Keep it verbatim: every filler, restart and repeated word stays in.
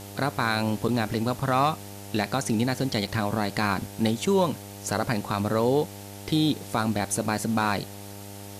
รับฟังผลงานเพลงเพราะๆและก็สิ่งที่น่าสนใจจากทางรายการในช่วงสารพันความรู้ที่ฟังแบบสบายๆ